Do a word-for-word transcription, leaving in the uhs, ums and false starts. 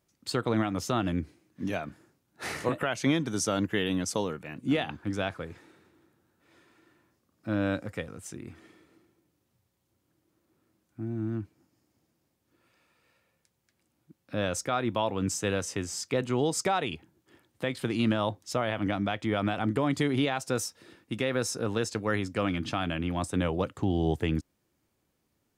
circling around the sun and yeah, or crashing into the sun, creating a solar event. Yeah, um, exactly. Uh, okay, let's see. Uh, uh, Scotty Baldwin sent us his schedule. Scotty, thanks for the email. Sorry I haven't gotten back to you on that. I'm going to. He asked us, he gave us a list of where he's going in China, and he wants to know what cool things